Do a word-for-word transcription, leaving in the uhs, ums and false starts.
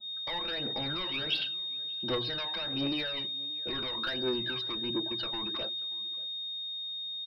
Horren ondorioz, dozenaka milioi euro galdu dituzte diru kutxa publikoan.